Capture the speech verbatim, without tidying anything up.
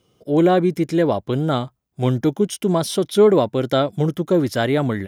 ओला बी तितले वापरना, म्हणटकूच तूं मातसो चड वापरता म्हूण तुका विचारया म्हणलें.